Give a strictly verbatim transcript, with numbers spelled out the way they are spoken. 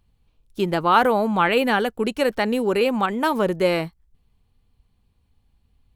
இந்த வாரம் மழைனால குடிக்கிற தண்ணி ஒரே மண்ணா வருதே.